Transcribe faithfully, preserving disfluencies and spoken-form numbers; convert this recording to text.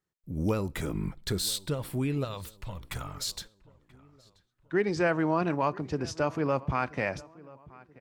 Welcome to Stuff We Love Podcast. Greetings, everyone, and welcome to the Stuff We Love Podcast.